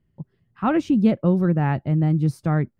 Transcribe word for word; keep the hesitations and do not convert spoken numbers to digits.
how does she get over that and then just start